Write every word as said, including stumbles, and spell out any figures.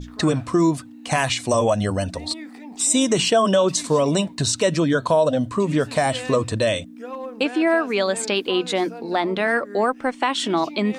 to improve cash flow on your rentals. See the show notes for a link to schedule your call and improve your cash flow today. If you're a real estate agent, lender, or professional in